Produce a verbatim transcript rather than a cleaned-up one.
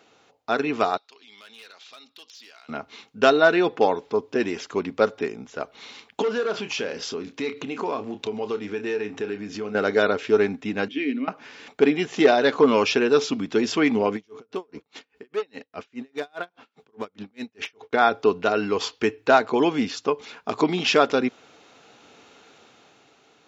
arrivato in maniera fantoziana dall'aeroporto tedesco di partenza. Cos'era successo? Il tecnico ha avuto modo di vedere in televisione la gara Fiorentina-Genoa per iniziare a conoscere da subito i suoi nuovi giocatori. Ebbene, a fine gara, probabilmente scioccato dallo spettacolo visto, ha cominciato a ripetere